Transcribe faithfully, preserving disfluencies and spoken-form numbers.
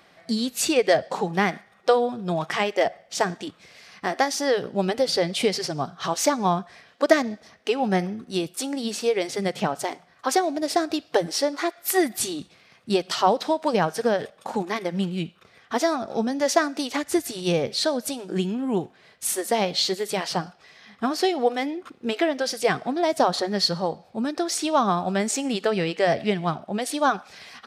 一切的苦难都挪开的上帝。呃、但是我们的神却是什么？好像哦，不但给我们也经历一些人生的挑战，好像我们的上帝本身他自己也逃脱不了这个苦难的命运，好像我们的上帝他自己也受尽凌辱，死在十字架上。然后所以我们每个人都是这样，我们来找神的时候，我们都希望啊，我们心里都有一个愿望，我们希望